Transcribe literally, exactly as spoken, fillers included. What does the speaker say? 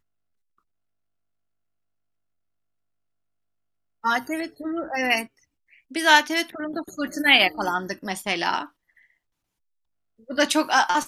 A T V turu, evet. Biz A T V turunda fırtınaya yakalandık mesela. Bu da çok a-